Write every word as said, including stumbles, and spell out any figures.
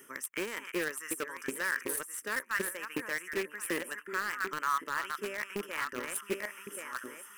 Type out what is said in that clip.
and irresistible desserts. Let's start by saving thirty-three percent with Prime on all body care and candles.